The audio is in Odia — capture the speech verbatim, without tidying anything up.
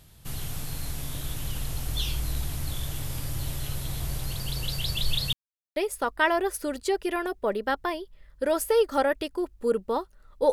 ସକାଳର ସୂର୍ଯ୍ୟକିରଣ ପଡ଼ିବା ପାଇଁ ରୋଷେଇ ଘରଟିକୁ ପୂର୍ବ ଓ